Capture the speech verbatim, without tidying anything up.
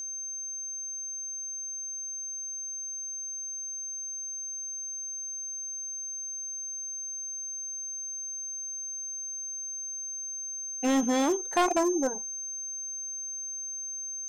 Uhum, caramba.